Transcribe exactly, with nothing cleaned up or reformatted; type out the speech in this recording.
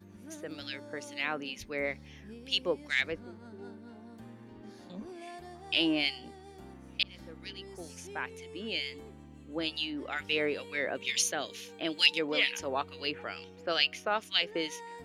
similar personalities where people gravitate, and and it's a really cool spot to be in when you are very aware of yourself and what you're willing Yeah. to walk away from. So like soft life is